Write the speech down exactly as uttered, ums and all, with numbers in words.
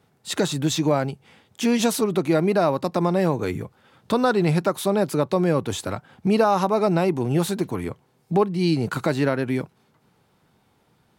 しかしドシゴアに駐車するときはミラーは畳まない方がいいよ。隣に下手くそなやつが止めようとしたらミラー幅がない分寄せてくるよ。ボディにかかじられるよ。